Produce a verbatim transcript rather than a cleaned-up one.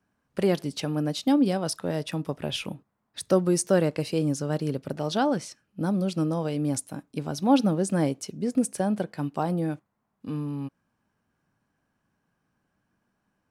Прежде чем мы начнем, я вас кое о чем попрошу. Чтобы история кофейни «Заварили» продолжалась, нам нужно новое место. И, возможно, вы знаете бизнес-центр, компанию... М-